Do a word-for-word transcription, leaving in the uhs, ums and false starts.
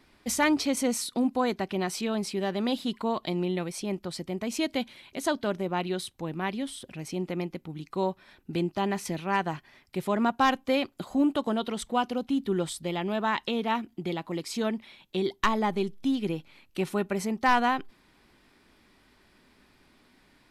Sánchez es un poeta que nació en Ciudad de México en mil novecientos setenta y siete. Es autor de varios poemarios. Recientemente publicó Ventana Cerrada, que forma parte, junto con otros cuatro títulos, de la nueva era de la colección El ala del tigre, que fue presentada